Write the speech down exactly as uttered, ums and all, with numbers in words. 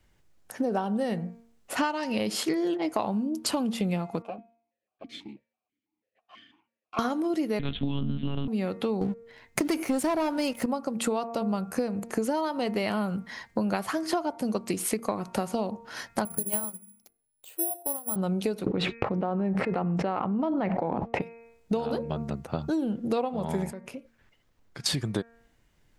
근데 나는 사랑에 신뢰가 엄청 중요하거든. 아무리 내가 좋아하는 사람이어도, 근데 그 사람이 그만큼 좋았던 만큼 그 사람에 대한 뭔가 상처 같은 것도 있을 것 같아서 나 그냥 추억으로만 남겨두고 싶어. 나는 그 남자 안 만날 것 같아. 아, 너는? 만난다. 응, 너라면 어떻게 어, 생각해? 그치. 근데